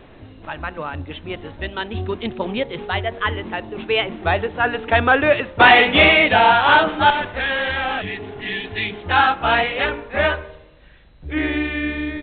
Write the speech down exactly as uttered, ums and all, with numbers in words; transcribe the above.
Weil man nur an geschmiert ist, wenn man nicht gut informiert ist, weil das alles halb so schwer ist, weil das alles kein Malheur ist, weil jeder Amateur ist, die sich dabei empört.